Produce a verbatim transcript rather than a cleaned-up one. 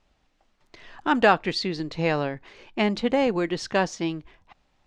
I'm Doctor Susan Taylor, and today we're discussing